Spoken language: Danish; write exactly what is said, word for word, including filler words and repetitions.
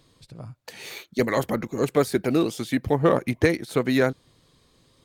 hvis det var. Jamen også bare, du kan også bare sætte dig ned og så sige, prøv at høre, i dag, så vil jeg